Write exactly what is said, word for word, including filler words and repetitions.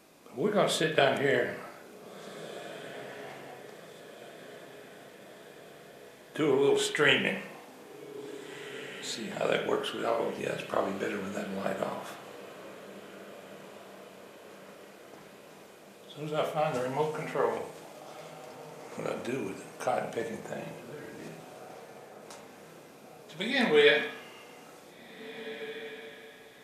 We're going to sit down here and do a little streaming. See how that works with, oh yeah, it's probably better with that light off. As soon as I find the remote control, what I do with the cotton picking thing. There it is. To begin with,